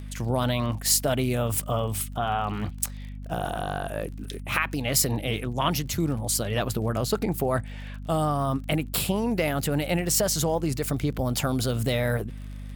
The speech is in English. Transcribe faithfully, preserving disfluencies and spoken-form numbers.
running study of of um, uh, happiness and a longitudinal study. That was the word I was looking for. Um, and it came down to, and it, and it assesses all these different people in terms of their